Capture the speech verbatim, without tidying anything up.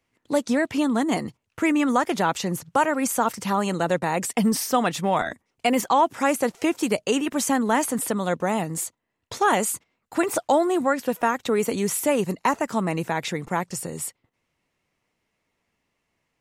Like European linen, premium luggage options, buttery soft Italian leather bags, and so much more. And is all priced at fifty to eighty percent less than similar brands. Plus, Quince only works with factories that use safe and ethical manufacturing practices.